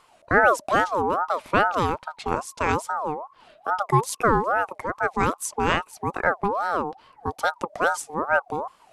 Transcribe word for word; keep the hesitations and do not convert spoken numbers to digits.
Who is barely window-friendly after chastising you, and a good scolding with a cup of light smacks with open hand will take the place of a whipping.